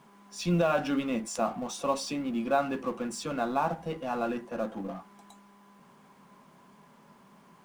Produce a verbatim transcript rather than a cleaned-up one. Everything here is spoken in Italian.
Sin dalla giovinezza mostrò segni di grande propensione all'arte e alla letteratura.